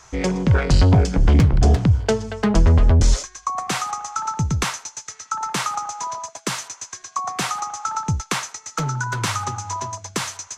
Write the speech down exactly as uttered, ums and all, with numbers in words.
Embraced by the people.